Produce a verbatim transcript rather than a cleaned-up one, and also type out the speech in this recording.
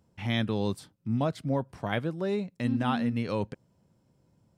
handled much more privately and mm-hmm. not in the open.